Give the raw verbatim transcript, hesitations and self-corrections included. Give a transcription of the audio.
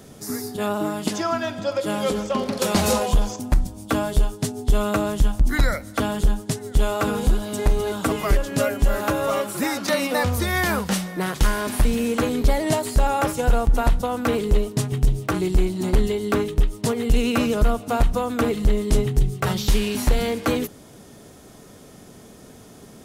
Jaja, tune into the good song. Jaja, Jaja, Jaja, Jaja, Jaja. D J Neptune. Now I'm feeling jealous of your papa mele, lele lele, only your papa mele, and she sent him.